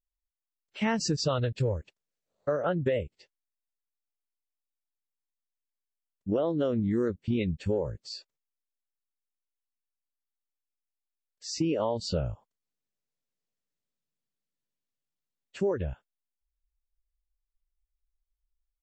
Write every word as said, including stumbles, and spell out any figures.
Kasasanatorte, or unbaked. Well-known European torts. See also: Torta.